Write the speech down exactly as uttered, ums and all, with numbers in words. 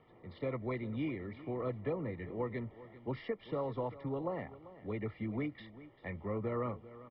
Instead of waiting years for a donated organ, we'll ship cells off to a lab, wait a few weeks, and grow their own.